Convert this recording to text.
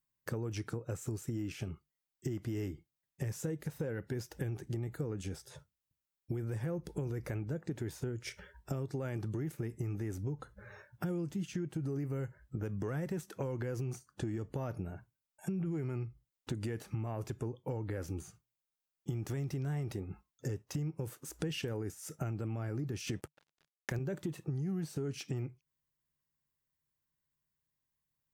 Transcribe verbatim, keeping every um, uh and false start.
Ecological Association, A P A, a psychotherapist and gynecologist. With the help of the conducted research outlined briefly in this book, I will teach you to deliver the brightest orgasms to your partner, and women to get multiple orgasms. In twenty nineteen, a team of specialists under my leadership conducted new research in